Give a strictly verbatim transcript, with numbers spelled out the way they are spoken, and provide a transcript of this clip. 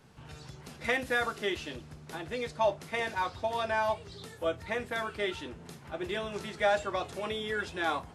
Pen fabrication. I think it's called Penn Alcoa now, but Pen fabrication. I've been dealing with these guys for about twenty years now.